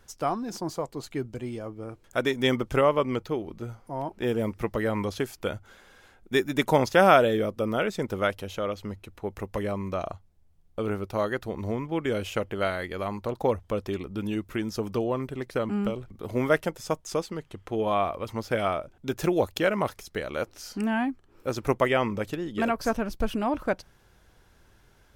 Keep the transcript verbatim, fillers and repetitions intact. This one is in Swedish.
Stanley som satt och skrev brev. Ja, det, det är en beprövad metod. Ja. Det är rent propagandasyfte. Det, det, det konstiga här är ju att Daenerys inte verkar köra så mycket på propaganda överhuvudtaget. Hon, hon borde ju ha kört iväg ett antal korpar till The New Prince of Dorne till exempel. Mm. Hon verkar inte satsa så mycket på, vad ska man säga, det tråkigare maktspelet. Nej. Alltså propagandakriget. Men också att hennes personal skött.